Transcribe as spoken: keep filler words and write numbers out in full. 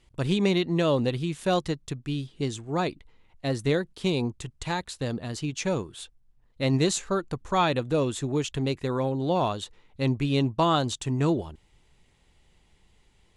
But he made it known that he felt it to be his right as their king to tax them as he chose. And this hurt the pride of those who wished to make their own laws and be in bonds to no one.